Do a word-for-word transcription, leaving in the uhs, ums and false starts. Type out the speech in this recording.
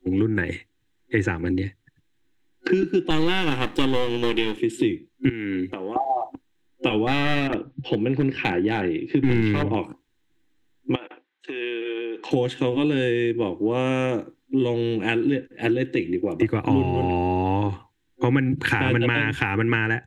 ลงรุ่นไหนไอ้สามอันเนี้ยคือคือตอนแรกอะครับจะลงโมเดลฟิสิกส์แต่ว่าแต่ว่าผมเป็นคนขาใหญ่คือผมชอบออกมาคือโค้ชเขาก็เลยบอกว่าลงแอตเลติกดีกว่าดีกว่าอ๋อเพราะมันขามันมาขามันมาแล้ว